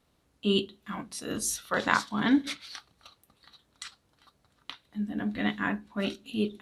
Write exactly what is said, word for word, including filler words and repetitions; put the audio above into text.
eight ounces for that one. And then I'm going to add zero point eight